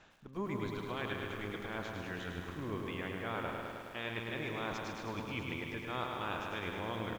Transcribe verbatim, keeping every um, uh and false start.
The booty was divided between the passengers and the crew of the Jangada, and if any lasted till the evening, it did not last any longer.